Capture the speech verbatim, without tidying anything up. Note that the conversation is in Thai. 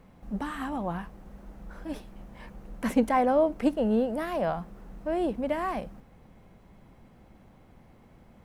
บ้าเปล่าวะเฮ้ยตัดสินใจแล้วพลิกอย่างนี้ง่ายเหรอเฮ้ยไม่ได้